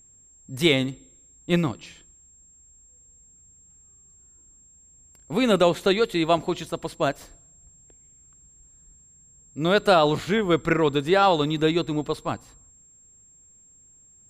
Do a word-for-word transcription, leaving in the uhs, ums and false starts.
день и ночь. Вы иногда устаете, и вам хочется поспать. Но эта лживая природа дьявола не дает ему поспать.